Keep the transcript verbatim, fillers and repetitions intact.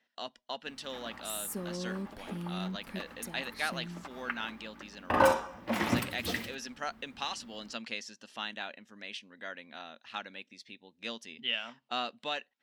up up until like a, a certain point. Uh, like a, I got like four non-guilties in a row. It was like actually it was impro- impossible in some cases to find out information regarding uh, how to make these people guilty. Yeah. Uh, but